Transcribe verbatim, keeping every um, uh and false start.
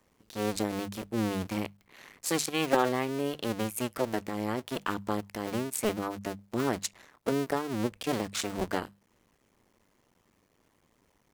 किए जाने की उम्मीद है। सुश्री रॉलैंड ने एबीसी को बताया कि आपातकालीन सेवाओं तक पहुंच उनका मुख्य लक्ष्य होगा।